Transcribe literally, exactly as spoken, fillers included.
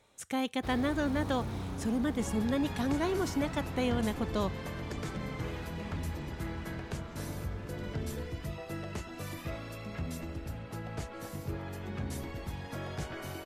使い方などなど、それまでそんなに考えもしなかったようなこと。